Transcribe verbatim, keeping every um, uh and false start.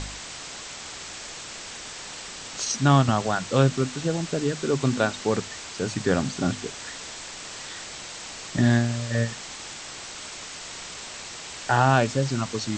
No, no aguanto. O de pronto sí aguantaría, pero con transporte. O sea, si tuviéramos transporte. Eh, ah, esa es una posibilidad.